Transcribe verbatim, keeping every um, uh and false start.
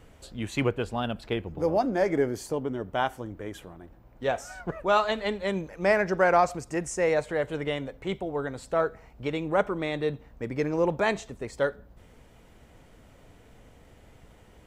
You see what this lineup's capable the of. The one negative has still been their baffling base running. Yes. Well, and, and, and manager Brad Ausmus did say yesterday after the game that people were going to start getting reprimanded, maybe getting a little benched if they start